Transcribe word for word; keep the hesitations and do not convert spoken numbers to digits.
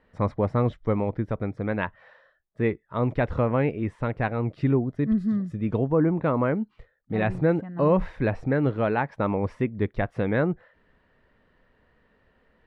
cent soixante, je pouvais monter certaines semaines à entre quatre-vingts et cent quarante kilos. Mm-hmm. C'est des gros volumes quand même. Mais oui, la semaine off, la semaine relax dans mon cycle de quatre semaines,